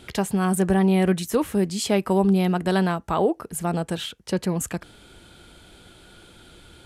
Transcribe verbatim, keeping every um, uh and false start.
Czas na zebranie rodziców. Dzisiaj koło mnie Magdalena Pałuk, zwana też ciocią z kak...